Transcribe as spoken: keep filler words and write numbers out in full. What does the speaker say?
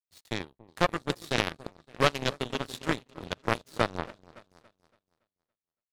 two, covered with sand, running up the little street in the bright sunlight.